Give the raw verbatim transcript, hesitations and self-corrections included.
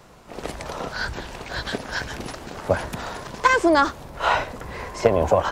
喂，大夫呢？县令说了，